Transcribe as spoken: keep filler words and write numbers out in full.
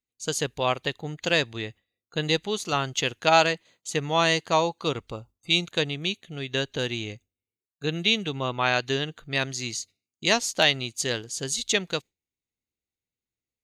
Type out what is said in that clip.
să se poarte cum trebuie. Când e pus la încercare, se moaie ca o cârpă, fiindcă nimic nu-i dă tărie. Gândindu-mă mai adânc, mi-am zis, ia stai nițel, să zicem că